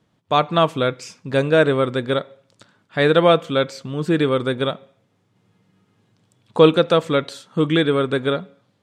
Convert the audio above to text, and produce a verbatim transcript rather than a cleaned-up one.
Patna floods Ganga river దగ్గర, Hyderabad floods Musi river దగ్గర, Kolkata floods Hooghly river దగ్గర,